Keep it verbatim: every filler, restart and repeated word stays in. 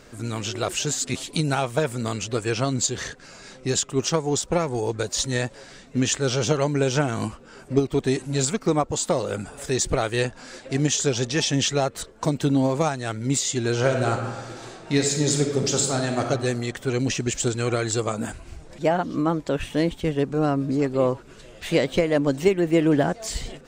Wewnątrz dla wszystkich i na wewnątrz do wierzących jest kluczową sprawą obecnie. Myślę, że Jérôme Lejeune był tutaj niezwykłym apostołem w tej sprawie i myślę, że dziesięć lat kontynuowania misji Lejeune'a jest niezwykłym przesłaniem Akademii, które musi być przez nią realizowane. Ja mam to szczęście, że byłam jego przyjacielem od wielu, wielu lat.